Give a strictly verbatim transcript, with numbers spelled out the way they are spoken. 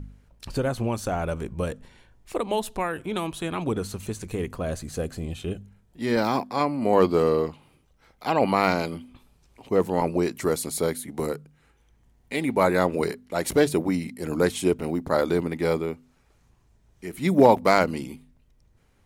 So that's one side of it. But for the most part, you know what I'm saying, I'm with a sophisticated, classy, sexy and shit. Yeah, I'm more the, I don't mind whoever I'm with dressing sexy, but anybody I'm with, like especially if we in a relationship and we probably living together, if you walk by me